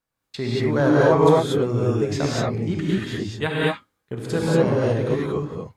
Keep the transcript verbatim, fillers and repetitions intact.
Til du er oversvømmet sammen i bilkrig. Ja, ja. Kan du fortælle mig, hvad det går på?